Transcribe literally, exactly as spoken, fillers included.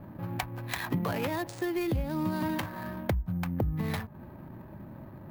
бояться велела.